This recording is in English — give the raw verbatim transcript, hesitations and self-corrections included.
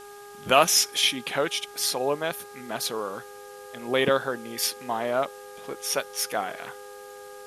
Thus, she coached Solimith Messerer, and later her niece Maya Plisetskaya.